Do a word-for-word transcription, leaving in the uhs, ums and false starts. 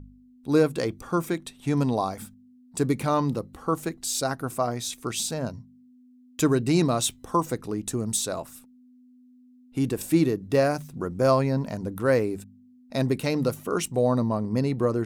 lived a perfect human life to become the perfect sacrifice for sin, to redeem us perfectly to Himself. He defeated death, rebellion, and the grave, and became the firstborn among many brothers